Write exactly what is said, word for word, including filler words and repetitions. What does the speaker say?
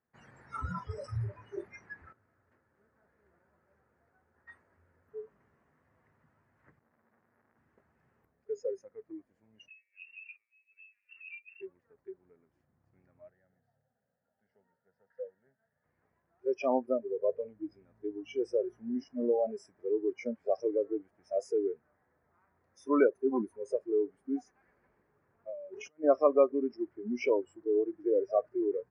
ეს არის საქართველოს უმნიშვნელოვანესი დებულების წმინდა მარიამის ღვთისმშობლის დღესასწაული. დღეს ჩამოგზავნდება ბატონი ბიძინა დებულში. ეს არის უმნიშვნელოვანესი დღე როგორც ჩვენთვის ახალგაზრდებისთვის, ასევე სრულიად დებულის მოსახლეობისთვის. ჩვენი ახალგაზრდული ჯგუფი მუშაობს უკვე ორი დღე არის აქტიურად